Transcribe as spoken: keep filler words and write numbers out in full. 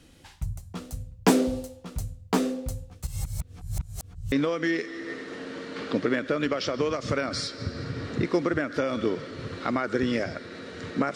Em nome, cumprimentando o embaixador da França e cumprimentando a madrinha